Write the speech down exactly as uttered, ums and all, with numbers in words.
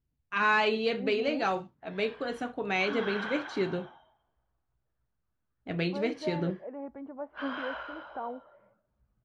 Aí é bem Uhum. legal. É bem com essa comédia, é bem divertido. É bem Pois é, divertido. de repente eu vou assistir esse então.